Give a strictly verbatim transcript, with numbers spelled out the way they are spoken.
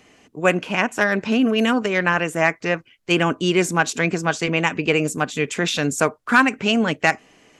when cats are in pain, we know they are not as active. They don't eat as much, drink as much. They may not be getting as much nutrition. So chronic pain like that